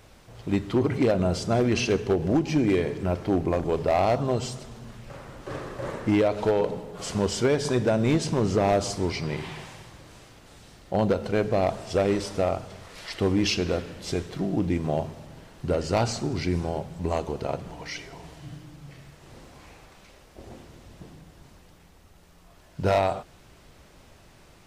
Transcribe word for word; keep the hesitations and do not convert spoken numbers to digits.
liturgija nas najviše pobuđuje na tu blagodarnost, i ako smo svjesni da nismo zaslužni, onda treba zaista što više da se trudimo da zaslužimo blagodat Božju. Da